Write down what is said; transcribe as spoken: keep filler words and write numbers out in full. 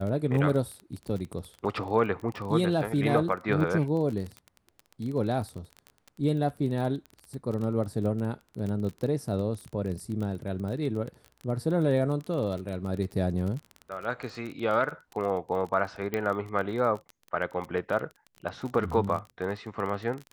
La verdad que Mira, números históricos. Muchos goles, muchos goles. Y en la eh, final, muchos goles y golazos. Y en la final se coronó el Barcelona ganando tres a dos por encima del Real Madrid. El Barcelona le ganó todo al Real Madrid este año, ¿eh? La verdad es que sí. Y a ver, como, como para seguir en la misma liga, para completar, la Supercopa. ¿Tenés información?